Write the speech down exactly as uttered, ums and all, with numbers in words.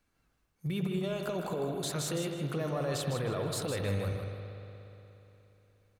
बिबैआ गावखौ सासे ग्लैमरास मडेलआव सोलायदोंमोन।